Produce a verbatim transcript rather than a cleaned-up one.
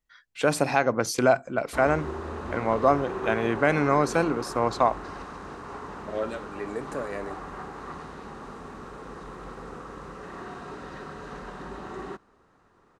مش اسهل حاجة، بس لا لا فعلا الموضوع م- يعني يبان ان هو سهل بس هو صعب. هو لا، لان انت يعني